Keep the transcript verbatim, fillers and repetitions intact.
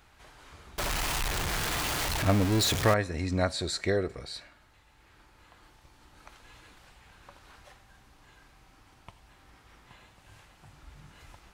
I'm a little surprised that he's not so scared of us.